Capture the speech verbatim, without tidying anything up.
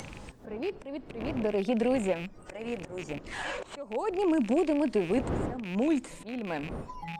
Привіт, привіт, привіт, дорогі друзі! Привіт, друзі! Сьогодні ми будемо дивитися мультфільми.